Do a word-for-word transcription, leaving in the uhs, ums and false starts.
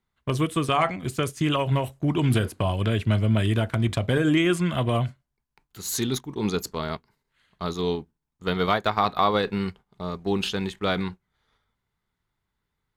Was würdest du sagen? Ist das Ziel auch noch gut umsetzbar, oder? Ich meine, wenn mal jeder kann die Tabelle lesen, aber... Das Ziel ist gut umsetzbar, ja. Also, wenn wir weiter hart arbeiten, äh, bodenständig bleiben,